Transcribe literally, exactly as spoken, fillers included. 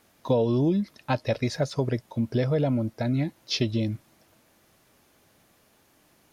Goa'uld aterriza sobre el complejo de la montaña Cheyenne.